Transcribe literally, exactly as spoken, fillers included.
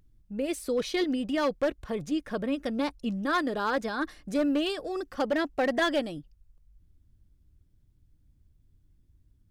में social media उप्पर फर्जी खबरें कन्नै इन्ना नराज आं जे में हून खबरां पढ़दा गै नेईं।